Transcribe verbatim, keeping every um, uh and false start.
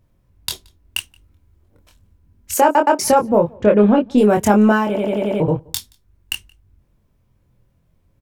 Saɓɓo to ɗum hokkiima tammare o